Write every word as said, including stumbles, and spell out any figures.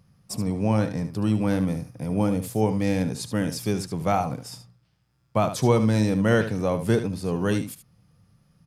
one in three women and one in four men experience physical violence. About twelve million Americans are victims of rape,